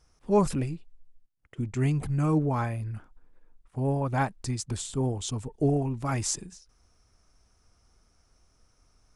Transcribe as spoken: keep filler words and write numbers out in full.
Fourthly, to drink no wine, for that is the source of all vices.